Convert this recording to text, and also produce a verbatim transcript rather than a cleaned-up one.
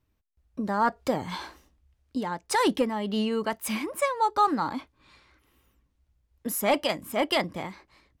だってやっちゃいけない理由が全然わかんない。世間世間って